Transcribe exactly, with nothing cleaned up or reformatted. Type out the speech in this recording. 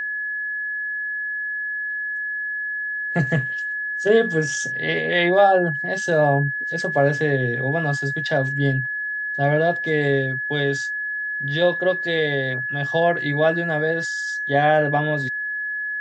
Sí, pues eh, igual, eso, eso parece, o bueno, se escucha bien. La verdad que, pues, yo creo que mejor, igual de una vez, ya vamos